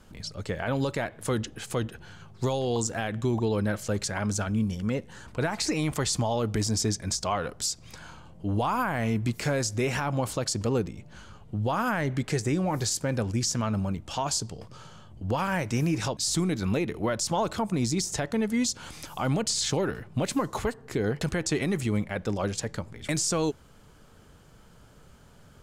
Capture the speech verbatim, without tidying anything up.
Okay, I don't look at for for roles at Google or Netflix, Amazon, you name it, but actually aim for smaller businesses and startups. Why? Because they have more flexibility. Why? Because they want to spend the least amount of money possible. Why? They need help sooner than later. Where at smaller companies, these tech interviews are much shorter, much more quicker compared to interviewing at the larger tech companies. And so